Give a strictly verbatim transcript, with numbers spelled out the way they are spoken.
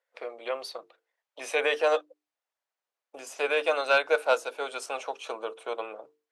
Biliyor musun? Lisedeyken lisedeyken özellikle felsefe hocasını çok çıldırtıyordum ben.